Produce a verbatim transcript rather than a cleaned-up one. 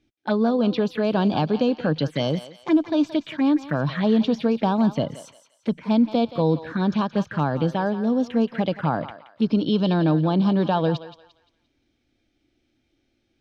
a low interest rate on everyday purchases, and a place to transfer high interest rate balances. The PenFed Gold Contactless Card is our lowest rate credit card. You can even earn a one hundred dollars